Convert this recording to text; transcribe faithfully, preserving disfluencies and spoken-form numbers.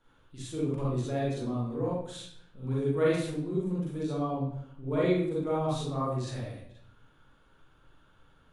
He stood upon his legs among the rocks, and with a graceful movement of his arm, waved the glass above his head.